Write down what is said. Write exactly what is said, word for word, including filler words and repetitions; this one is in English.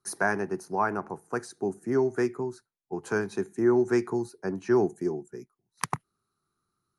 expanded its lineup of flexible fuel vehicles, alternative fuel vehicles, and dual fuel vehicles.